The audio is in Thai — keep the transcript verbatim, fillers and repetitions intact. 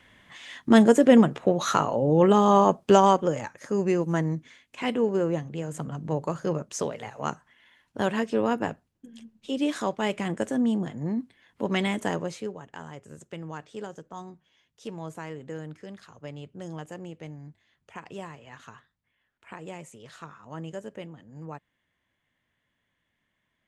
มันก็จะเป็นเหมือนภูเขารอบรอบเลยอะคือวิวมันแค่ดูวิวอย่างเดียวสำหรับโบก็คือแบบสวยแล้วอะแล้วถ้าคิดว่าแบบที่ที่เขาไปกันก็จะมีเหมือนโบไม่แน่ใจว่าชื่อวัดอะไรแต่จะเป็นวัดที่เราจะต้องขี่มอเตอร์ไซค์หรือเดินขึ้นเขาไปนิดนึงแล้วจะมีเป็นพระใหญ่อะค่ะพระใหญ่สีขาวอันนี้ก็จะเป็นเหมือนวัด